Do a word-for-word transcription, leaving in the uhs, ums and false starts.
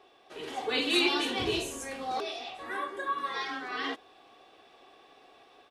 When you think this.